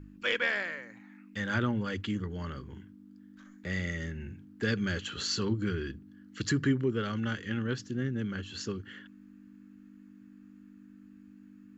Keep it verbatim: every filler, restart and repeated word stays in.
baby. And I don't like either one of them. And that match was so good. For two people that I'm not interested in, that match was so